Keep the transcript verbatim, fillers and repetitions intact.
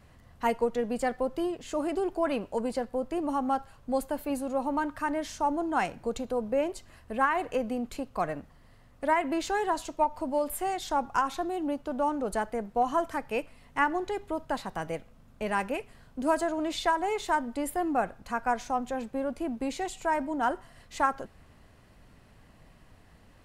হাইকোর্টের বিচারপতি শহীদুল করিম ও বিচারপতি মোহাম্মদ মোস্তাফিজুর রহমান খানের সমন্বয়ে গঠিত বেঞ্চ রায়ের এদিন ঠিক করেন। রায়ের বিষয়ে রাষ্ট্রপক্ষ বলছে, সব আসামির মৃত্যুদণ্ড যাতে বহাল থাকে এমনটাই প্রত্যাশা তাদের। এর আগে দু হাজার উনিশ সালে সাত ডিসেম্বর ঢাকার সন্ত্রাস বিরোধী বিশেষ ট্রাইব্যুনাল সাত